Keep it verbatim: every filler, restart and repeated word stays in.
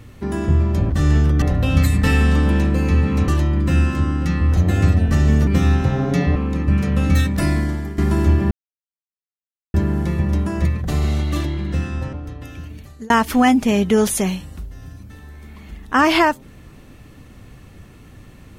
La fuente dulce. I have